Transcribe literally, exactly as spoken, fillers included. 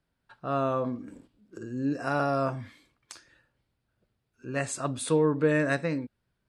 um, uh, less absorbent. I think